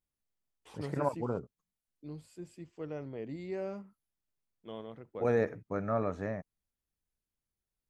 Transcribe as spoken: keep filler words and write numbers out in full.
Es No que no sé me si, acuerdo. no sé si fue la Almería. No, no recuerdo. Puede, pues no lo sé.